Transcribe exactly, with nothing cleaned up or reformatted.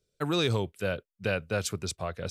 I really hope that that that's what this podcast